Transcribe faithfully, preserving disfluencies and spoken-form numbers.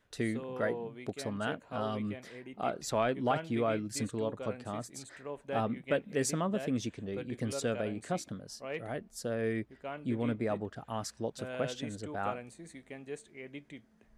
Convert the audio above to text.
two so great books on that. Um, uh, so I, you like you, I listen to a lot of podcasts, um, but there's some other things you can do. You can survey currency, your customers, right? right? So you, you want to be able to ask lots of uh, questions about... Currencies, you can just edit it.